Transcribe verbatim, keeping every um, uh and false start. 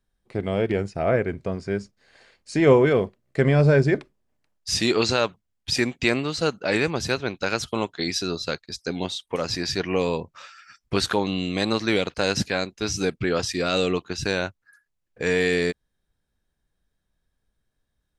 que no deberían saber. Entonces, sí, obvio. ¿Qué me ibas a decir? Sí, o sea, sí entiendo, o sea, hay demasiadas ventajas con lo que dices, o sea, que estemos, por así decirlo, pues con menos libertades que antes de privacidad o lo que sea.